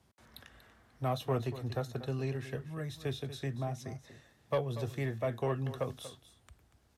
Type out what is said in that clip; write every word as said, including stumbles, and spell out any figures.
Nosworthy contested the leadership race to succeed Massey, but was defeated by Gordon Coates.